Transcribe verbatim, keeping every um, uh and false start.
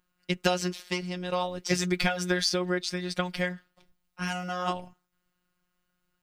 It doesn't fit him at all. It's Is it because they're so rich they just don't care? I don't know.